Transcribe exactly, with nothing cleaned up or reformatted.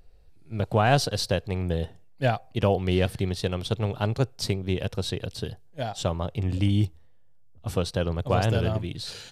Maguires erstatning med ja. et år mere, fordi man siger, så er der nogle andre ting, vi adresserer til ja. sommer, end lige at få erstattet Maguire nødvendigvis.